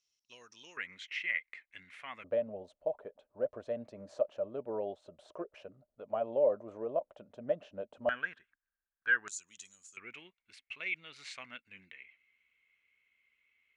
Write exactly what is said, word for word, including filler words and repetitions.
Lord Loring's cheque in Father Benwell's pocket, representing such a liberal subscription that my lord was reluctant to mention it to my lady. There was the reading of the riddle, as plain as the sun at noonday.